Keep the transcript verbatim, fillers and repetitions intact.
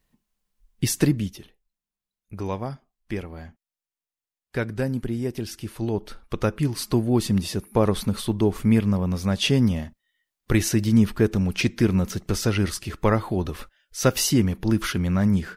Истребитель. Глава первая. Когда неприятельский флот потопил сто восемьдесят парусных судов мирного назначения, присоединив к этому четырнадцать пассажирских пароходов со всеми плывшими на них